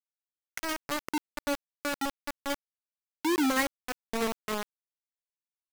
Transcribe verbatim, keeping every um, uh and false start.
might